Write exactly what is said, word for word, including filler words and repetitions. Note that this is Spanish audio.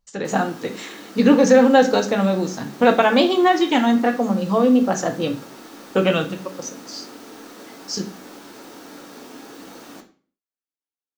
estresante. Yo creo que eso es una de las cosas que no me gustan. Pero para mí el gimnasio ya no entra como ni hobby ni pasatiempo, porque no es mi propósito.